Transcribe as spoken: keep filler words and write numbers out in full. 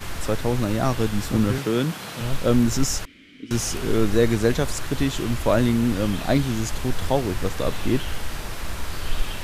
zweitausender Jahre, die ist wunderschön. Okay. Ja. Ähm, es ist, es ist äh, sehr gesellschaftskritisch und vor allen Dingen, ähm, eigentlich ist es todtraurig, was da abgeht.